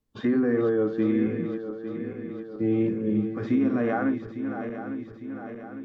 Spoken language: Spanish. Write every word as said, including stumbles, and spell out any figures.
posible, digo yo, sí, sí, pues sí, es la llave, sí, la llave, sí, la llave.